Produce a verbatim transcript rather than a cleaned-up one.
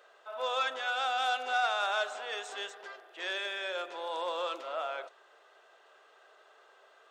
Πονιά να ζήσεις και μόνο